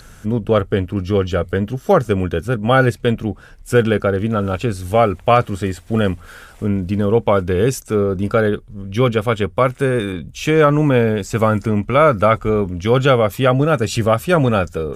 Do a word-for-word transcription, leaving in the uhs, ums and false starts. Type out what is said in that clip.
nu doar pentru Georgia, pentru foarte multe țări, mai ales pentru țările care vin în acest val patru, să-i spunem, în, din Europa de Est, din care Georgia face parte. Ce anume se va întâmpla dacă Georgia va fi amânată și va fi amânată?